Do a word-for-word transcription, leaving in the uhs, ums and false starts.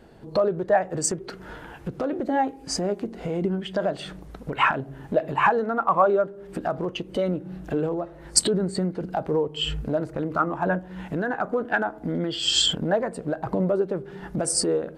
الطالب بتاعي الريسبتور، الطالب بتاعي ساكت هادي ما بيشتغلش. والحل لا، الحل ان انا اغير في الابروتش الثاني اللي هو ستودنت سنترد ابروتش اللي انا اتكلمت عنه حالا، ان انا اكون انا مش نيجاتيف، لا اكون بوزيتيف، بس